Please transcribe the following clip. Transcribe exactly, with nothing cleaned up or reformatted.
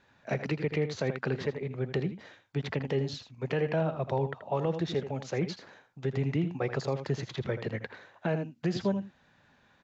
aggregated site collection inventory, which contains metadata about all of the SharePoint sites within the Microsoft three sixty-five tenant. And this one